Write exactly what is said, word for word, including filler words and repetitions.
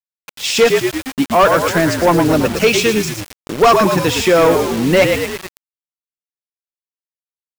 Shift, the art of transforming limitations. Welcome to the show, Nick.